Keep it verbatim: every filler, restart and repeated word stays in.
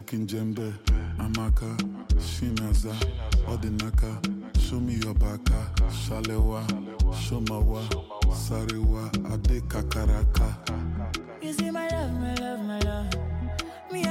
Kinjembe, Amaka, Shinaza, Odinaka, show me your baka, Shalewa, Shomawa, Sarewa, Ade Kakaraka. You see my love, my love, my love.